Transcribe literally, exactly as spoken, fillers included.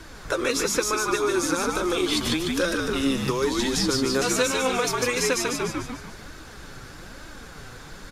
Também essa semana deu exatamente trinta e dois dias, se eu não me engano. Essa é uma experiência.